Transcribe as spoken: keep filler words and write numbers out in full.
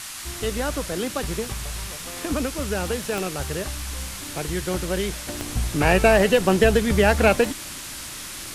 ਇਹ ਵਿਆਹ ਤੋਂ ਪਹਿਲਾਂ ਹੀ ਭੱਜ ਗਿਆ। ਇਹ ਮੈਨੂੰ ਕੁਝ ਜ਼ਿਆਦਾ ਹੀ ਸਿਆਣਾ ਲੱਗ ਰਿਹਾ। ਪਰ ਯੂ ਡੋਂਟ ਵਰੀ, ਮੈਂ ਤਾਂ ਇਹੋ ਜਿਹੇ ਬੰਦਿਆਂ ਦੇ ਵੀ ਵਿਆਹ ਕਰਾਤੇ।